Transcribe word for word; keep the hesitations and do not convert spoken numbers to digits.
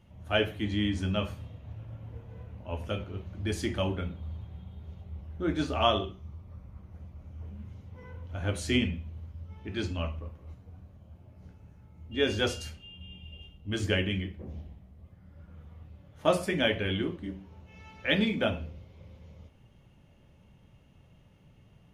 five kilograms is enough of the desi cow dung. So it is all, I have seen, it is not proper. Yes, just misguiding it. First thing I tell you, any dung